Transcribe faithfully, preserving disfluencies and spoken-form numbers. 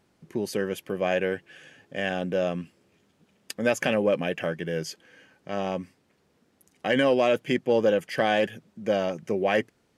pool service provider, and um, and that's kind of what my target is. Um, I know a lot of people that have tried the the wipe